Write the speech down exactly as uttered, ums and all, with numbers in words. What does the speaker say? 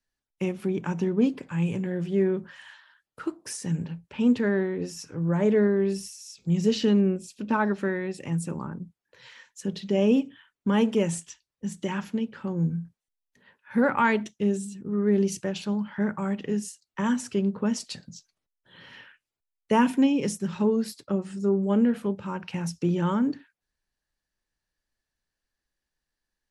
Every other week, I interview cooks and painters, writers, musicians, photographers, and so on. So today, my guest is Daphne Cohn. Her art is really special. Her art is asking questions. Daphne is the host of the wonderful podcast Beyond.